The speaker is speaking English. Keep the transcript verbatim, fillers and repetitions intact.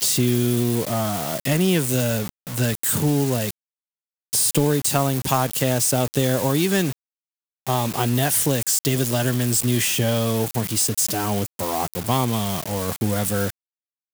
to uh, any of the the cool like storytelling podcasts out there, or even um, on Netflix, David Letterman's new show where he sits down with Barack Obama or whoever.